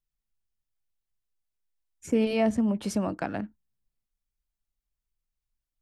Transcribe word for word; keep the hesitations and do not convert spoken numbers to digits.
Sí, hace muchísimo calor.